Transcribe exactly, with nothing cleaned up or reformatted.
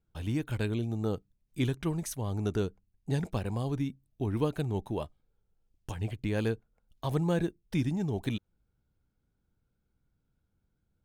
വലിയ കടകളിൽ നിന്ന് ഇലക്ട്രോണിക്സ് വാങ്ങുന്നത് ഞാൻ പരമാവധി ഒഴിവാക്കാൻ നോക്കുവാ. പണി കിട്ടിയാല് അവന്മാര് തിരിഞ്ഞു നോക്കില്ല.